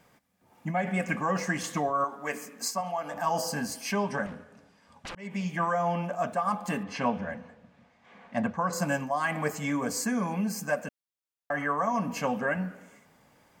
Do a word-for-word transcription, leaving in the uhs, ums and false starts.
You might be at the grocery store with someone else's children, or maybe your own adopted children. And a person in line with you assumes that the children are your own children,